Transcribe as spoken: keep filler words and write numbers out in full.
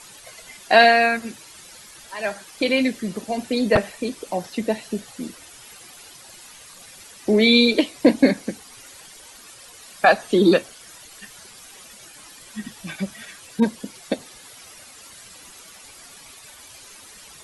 Euh, alors, quel est le plus grand pays d'Afrique en superficie? Oui, facile.